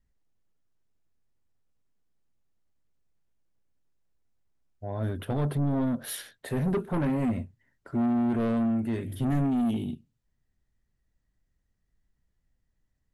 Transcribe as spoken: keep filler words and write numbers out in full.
와, 저 같은 경우는 제 핸드폰에 그런 게 기능이